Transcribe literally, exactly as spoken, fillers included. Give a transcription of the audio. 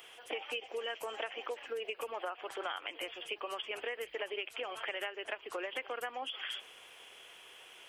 Se circula con tráfico fluido y cómodo, afortunadamente. Eso sí, como siempre, desde la Dirección General de Tráfico les recordamos